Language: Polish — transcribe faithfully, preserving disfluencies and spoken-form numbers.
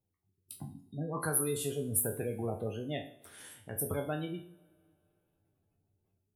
No i okazuje się, że niestety regulatorzy nie. Ja co prawda nie widzę